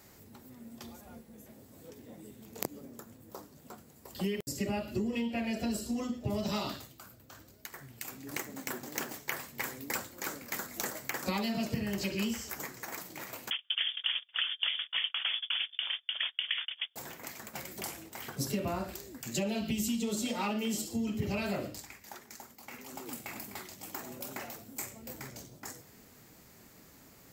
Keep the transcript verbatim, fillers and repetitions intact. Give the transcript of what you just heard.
इसके बाद Doon international school पौधा, तालियां बजते रहने से प्लीज। उसके बाद general BC Joshi army school Pithoragarh,